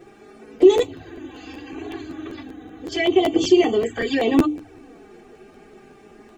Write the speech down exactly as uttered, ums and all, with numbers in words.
C'è anche la piscina dove sto io e non ho